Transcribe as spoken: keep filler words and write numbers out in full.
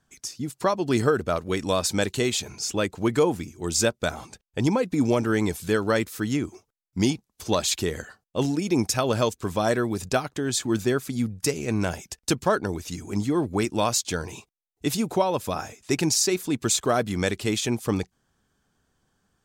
You've probably heard about weight loss medications like Wegovy or Zepbound, and you might be wondering if they're right for you. Meet PlushCare, a leading telehealth provider with doctors who are there for you day and night to partner with you in your weight loss journey. If you qualify, they can safely prescribe you medication from the